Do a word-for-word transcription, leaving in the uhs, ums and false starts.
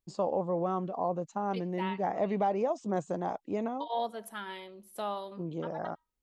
so overwhelmed all the time, and then you got Exactly. everybody else messing up, you know? All the time. So I'm gonna, Yeah.